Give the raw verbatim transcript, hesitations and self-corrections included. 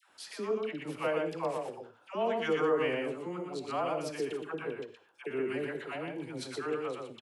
See what we can find in Toffle. Altogether, a man whom it was not unsafe to predict that he would make a kind and considerate husband.